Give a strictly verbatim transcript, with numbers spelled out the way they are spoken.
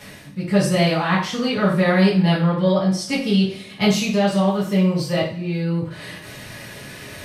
because they actually are very memorable and sticky, and she does all the things that you